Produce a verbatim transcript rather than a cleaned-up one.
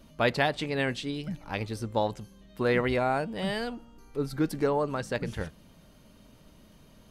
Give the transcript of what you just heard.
By attaching energy, I can just evolve to Flareon, and it's good to go on my second turn.